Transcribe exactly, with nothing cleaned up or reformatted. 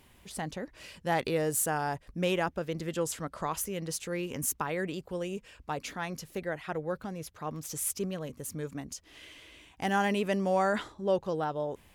center that is uh, made up of individuals from across the industry, inspired equally by trying to figure out how to work on these problems to stimulate this movement. And on an even more local level,